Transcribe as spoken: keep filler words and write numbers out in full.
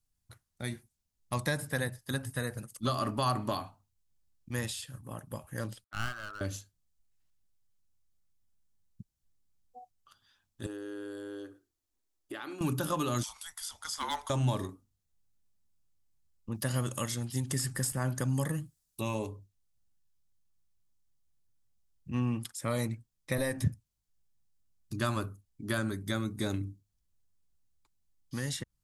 ايوه. او تلاتة تلاتة تلاتة تلاتة انا افتكرت. لا، أربعة أربعة. ماشي، أربعة أربعة، يلا. تعالى يا باشا. آه... يا عم، منتخب الأرجنتين كسب كأس العالم كام مرة؟ منتخب الأرجنتين كسب كأس العالم كام مرة؟ اه. امم ثواني، تلاتة. جامد جامد جامد جامد. ماشي.